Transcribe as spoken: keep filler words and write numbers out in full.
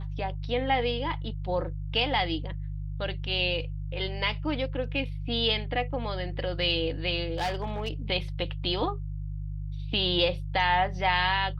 hacia quién la diga y por qué la diga, porque el naco yo creo que sí entra como dentro de, de algo muy despectivo si estás ya